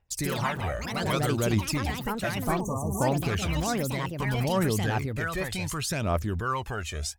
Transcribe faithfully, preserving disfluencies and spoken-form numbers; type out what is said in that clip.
Steel hardware, weather-ready teeth, foam cushions. For Memorial Day, get fifteen percent off your Burrow purchase